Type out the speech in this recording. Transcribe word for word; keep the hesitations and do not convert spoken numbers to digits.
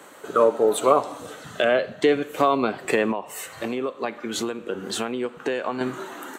It all bodes well. Uh, David Palmer came off and he looked like he was limping. Is there any update on him?